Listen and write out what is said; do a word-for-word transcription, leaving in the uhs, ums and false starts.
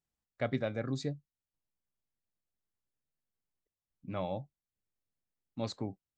Capital de Rusia. No, Moscú.